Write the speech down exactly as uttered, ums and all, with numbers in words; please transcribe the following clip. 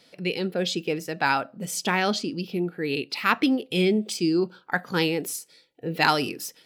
the info she gives about the style sheet we can create, tapping into our clients' values.